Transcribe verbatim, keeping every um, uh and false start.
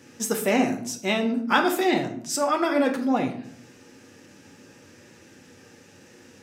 It's the fans, and I'm a fan, so I'm not going to complain.